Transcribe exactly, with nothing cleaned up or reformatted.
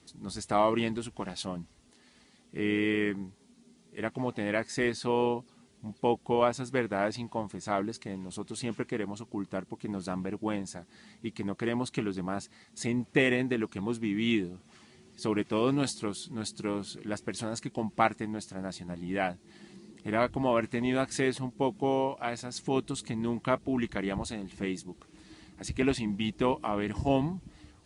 nos estaba abriendo su corazón. Eh, era como tener acceso un poco a esas verdades inconfesables que nosotros siempre queremos ocultar porque nos dan vergüenza y que no queremos que los demás se enteren de lo que hemos vivido, sobre todo nuestros, nuestros, las personas que comparten nuestra nacionalidad. Era como haber tenido acceso un poco a esas fotos que nunca publicaríamos en el Facebook. Así que los invito a ver Home,